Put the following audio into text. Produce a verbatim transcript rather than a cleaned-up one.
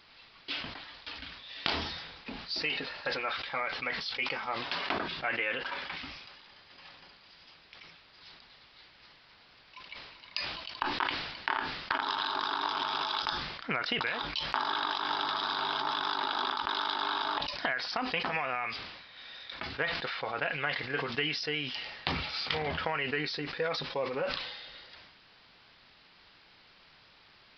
See if it has enough power to make the speaker hum. I doubt it. Not too bad. That's something. I might um, rectify that and make a little D C, small tiny D C power supply with that.